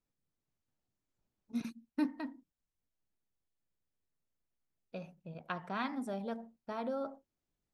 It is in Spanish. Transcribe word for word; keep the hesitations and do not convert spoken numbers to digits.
Es que acá no sabes lo caro.